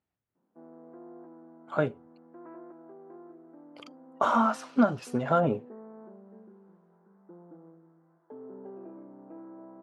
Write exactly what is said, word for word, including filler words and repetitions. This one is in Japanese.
はい。ああ、そうなんですね。はい。